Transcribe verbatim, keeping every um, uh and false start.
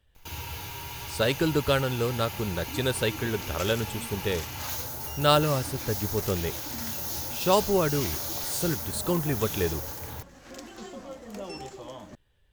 Cycle దుకాణంలో నాకు నచ్చిన సైకిళ్ల ధరలను చూస్తుంటే నాలో ఆశ తగ్గిపోతోంది. షాపువాడు అస్సలు డిస్కౌంట్లు ఇవ్వట్లేదు.